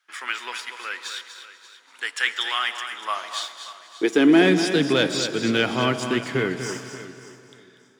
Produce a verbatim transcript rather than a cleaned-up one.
From his lofty place, they take delight in lies. With their mouths they bless, but in their hearts they curse.